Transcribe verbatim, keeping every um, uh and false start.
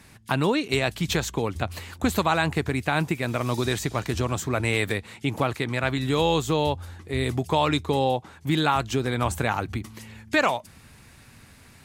A noi e a chi ci ascolta. Questo vale anche per i tanti che andranno a godersi qualche giorno sulla neve, in qualche meraviglioso e bucolico villaggio delle nostre Alpi. Però